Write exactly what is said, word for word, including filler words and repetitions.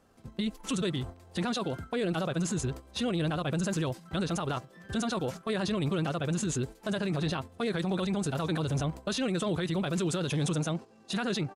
一、数值对比，检抗效果，辉夜能达到百分之四十，新若宁能达到百分之三十六，两者相差不大。增伤效果，辉夜和新若宁不能达到百分之四十，但在特定条件下，辉夜可以通过高精通子达到更高的增伤，而新若宁的专武可以提供百分之五十二的全元素增伤。其他特性，